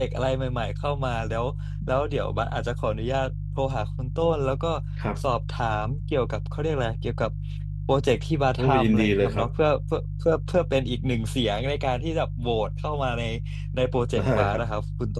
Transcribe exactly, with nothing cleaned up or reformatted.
เด็กอะไรใหม่ๆเข้ามาแล้วแล้วเดี๋ยวบัสอาจจะขออนุญาตโทรหาคุณต้นแล้วก็ครับสอบถามเกี่ยวกับเขาเรียกอะไรเกี่ยวกับโปรเจกต์ที่บัสโอ้ยินทำอะไรอย่างเงี้ยครับดีเลยครับ เนาะเพื่อเพื่อเพื่อเพื่อเป็นอีกหนึ่งเสียงในการที่จะโหวตเข้ามาในในโปรเจกต์บัส ได้ครับนะครับคุณ